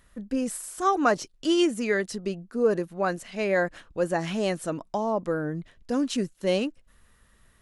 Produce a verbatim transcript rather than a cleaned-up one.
It'd be so much easier to be good if one's hair was a handsome auburn, don't you think?